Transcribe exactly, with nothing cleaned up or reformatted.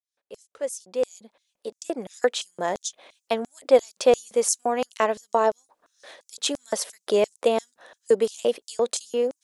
If pussy did, it didn't hurt you much. And what did I tell you this morning out of the Bible? That you must forgive them who behave ill to you,